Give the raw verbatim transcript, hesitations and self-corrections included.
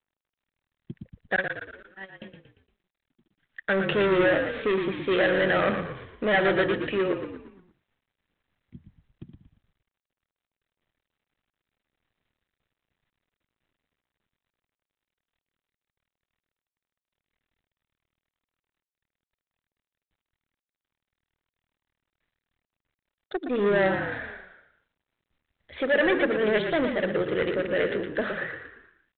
Anche io, sì, sì, sì, almeno me la vedo di più. Oddio, sicuramente per l'università mi sarebbe utile ricordare tutto.